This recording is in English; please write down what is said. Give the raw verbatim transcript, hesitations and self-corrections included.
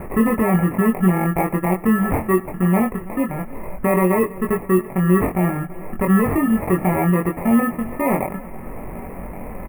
Peter Pan has no command by directing his fleet to the north of Cuba, where they wait for the fleet from New Spain, but missing his design, they determine to sail.